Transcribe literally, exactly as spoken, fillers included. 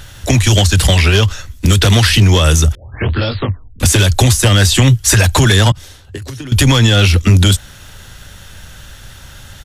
concurrence étrangère, notamment chinoise. Sur place, c'est la consternation, c'est la colère. Écoutez le témoignage de